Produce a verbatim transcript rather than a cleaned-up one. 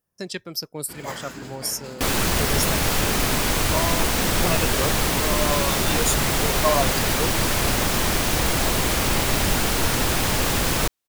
să începem să construim așa frumos povestea. Bună de tot! Eu sunt Paul.